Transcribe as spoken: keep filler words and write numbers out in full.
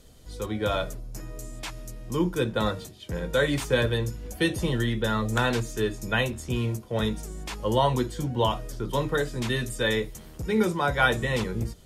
So we got Luka Doncic, man, thirty-seven, fifteen rebounds, nine assists, nineteen points, along with two blocks. Because one person did say, I think it was my guy Daniel, he's